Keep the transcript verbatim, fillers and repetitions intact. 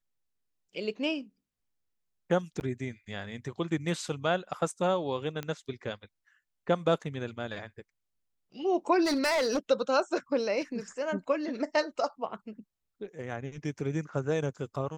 الاثنين. كم تريدين؟ يعني انت قلت نصف المال اخذتها وغنى النفس بالكامل، كم باقي من المال عندك؟ مو كل المال، انت بتهزر ولا ايه؟ نفسنا بكل المال طبعا. يعني انت تريدين خزائنك قارون؟